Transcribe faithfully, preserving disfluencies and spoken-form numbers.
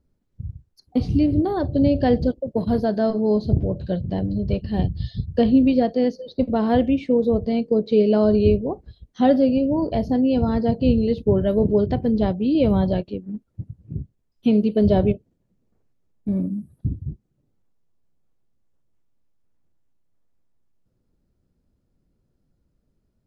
इसलिए ना अपने कल्चर को बहुत ज्यादा वो सपोर्ट करता है, मैंने देखा है। कहीं भी जाते हैं, जैसे उसके बाहर भी शोज होते हैं, कोचेला और ये वो, हर जगह वो ऐसा नहीं है वहां जाके इंग्लिश बोल रहा है, वो बोलता पंजाबी ही है वहां जाके भी, हिंदी पंजाबी। हम्म।